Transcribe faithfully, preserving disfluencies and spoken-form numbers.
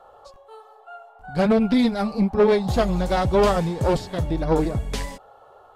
Ganon din ang impluwensyang nagagawa ni Oscar De La Hoya.